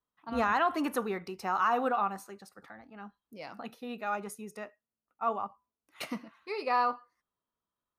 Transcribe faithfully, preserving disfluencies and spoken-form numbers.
I yeah, know. I don't think it's a weird detail. I would honestly just return it, you know? Yeah. Like, here you go. I just used it. Oh, well. Here you go.